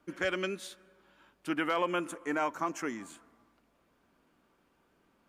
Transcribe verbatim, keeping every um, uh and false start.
impediments to development in our countries.